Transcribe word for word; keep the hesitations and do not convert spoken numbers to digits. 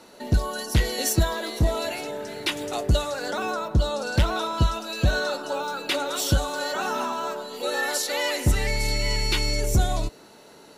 It's not a party. I'll blow it up, blow it up. Look, walk, walk, show it off. Yeah, show it.